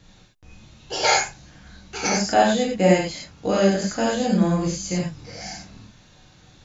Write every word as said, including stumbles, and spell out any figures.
расскажи пять ой расскажи новости